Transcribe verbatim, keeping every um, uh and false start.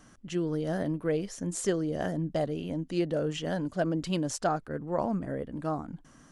Julia and Grace and Celia and Betty and Theodosia and Clementina Stockard were all married and gone.